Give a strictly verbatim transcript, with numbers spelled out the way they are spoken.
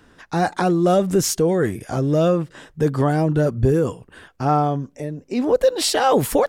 I, I love the story. I love the ground up build. Um, and even within the show, four